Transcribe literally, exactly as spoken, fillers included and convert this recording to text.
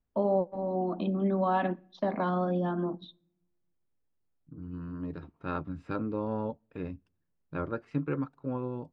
o en un lugar cerrado, digamos? Mm, Mira, estaba pensando, eh, la verdad que siempre es más cómodo